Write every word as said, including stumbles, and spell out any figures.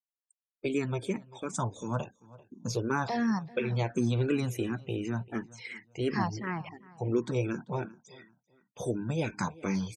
ไปเรียนมาแค่คอร์สสองคอร์สอะแต่ส่วนมากอาปริญญาตรีมันก็เรียนสี่ห้าปีใช่เปล่าอาทีนี้ผค่ะมใช่ค่ะผมรู้ตัวเองแล้วว่า ผมไม่อยากกลับไป